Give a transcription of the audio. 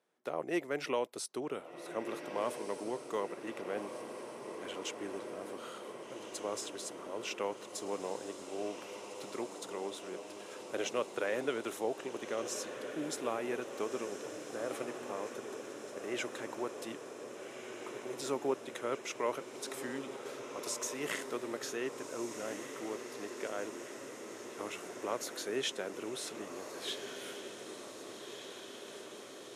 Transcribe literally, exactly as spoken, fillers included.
Da, und irgendwann schlägt das durch. Es kann vielleicht am Anfang noch gut gehen, aber irgendwann hast du als Spieler einfach, wenn das Wasser bis zum Hals steht, dazu noch irgendwo der Druck zu gross wird. Dann hast du noch Trainer wie der Vogel, der die ganze Zeit ausleiert, oder, und die Nerven nicht behalten. Wenn eh schon keine gute, nicht so gute Körpersprache hat, das Gefühl, an das Gesicht, oder man sieht dann, oh nein, nicht gut, nicht geil. Du hast auf dem Platz und siehst, der an der Aussenlinie, das ist